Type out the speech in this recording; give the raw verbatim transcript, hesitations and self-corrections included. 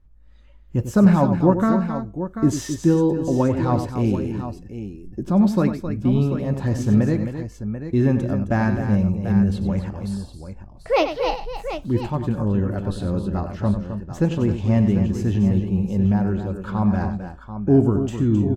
Yet somehow Gorka is still a White House aide. It's almost like being anti-Semitic isn't a bad thing in this White House. We've talked in earlier episodes about Trump essentially handing decision-making in matters of combat over to